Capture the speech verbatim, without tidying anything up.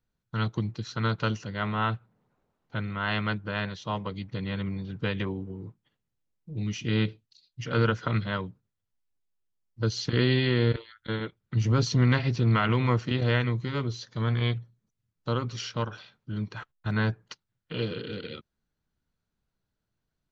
أنا كنت في سنة تالتة جامعة. كان معايا مادة يعني صعبة جدا يعني بالنسبة لي و... ومش إيه مش قادر أفهمها أوي. بس إيه آه، مش بس من ناحية المعلومة فيها يعني وكده، بس كمان إيه طريقة الشرح الامتحانات. آه،